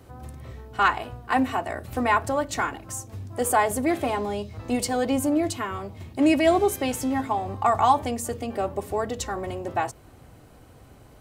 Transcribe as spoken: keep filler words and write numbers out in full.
Hi, I'm Heather from Abt Electronics. The size of your family, the utilities in your town, and the available space in your home are all things to think of before determining the best